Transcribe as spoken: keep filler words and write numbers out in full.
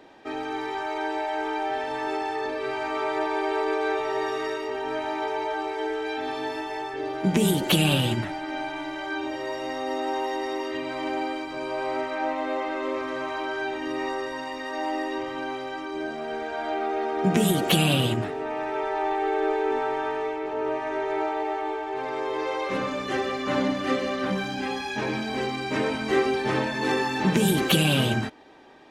The game. The game. The game.